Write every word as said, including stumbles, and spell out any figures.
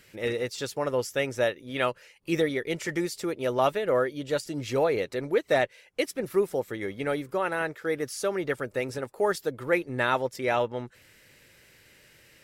It's just one of those things that, you know, either you're introduced to it and you love it or you just enjoy it. And with that, it's been fruitful for you. You know, you've gone on, created so many different things. And of course, the great novelty album.